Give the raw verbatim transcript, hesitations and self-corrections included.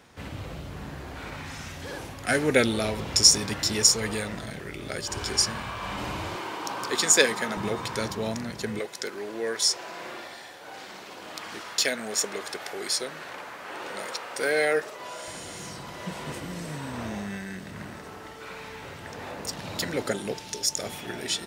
I would have loved to see the Keso again. I really like the Keso. I can say I kind of blocked that one. I can block the roars. You can also block the poison. Like there. You can block a lot of stuff really cheap.